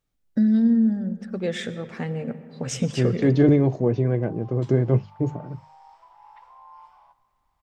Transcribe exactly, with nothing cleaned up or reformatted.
嗯，特别适合拍那个火星救对，就援。就那个火星的感觉，都对，都挺出彩的。